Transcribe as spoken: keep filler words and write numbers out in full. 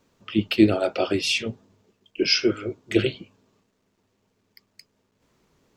impliqué dans l'apparition de cheveux gris.